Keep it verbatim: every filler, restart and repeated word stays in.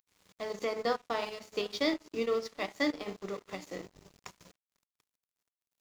Alexandra Fire Stations, Eunos Crescent and Bedok Crescent.